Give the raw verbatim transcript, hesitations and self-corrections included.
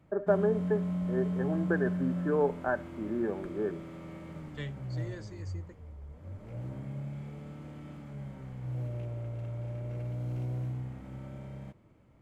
Ciertamente eh, es un beneficio adquirido, Miguel. Sí, sí, sí, sí. Te...